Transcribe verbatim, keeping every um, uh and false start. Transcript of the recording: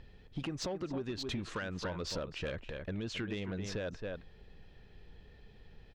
He consulted with his two friends on the subject, and Mister Damon said,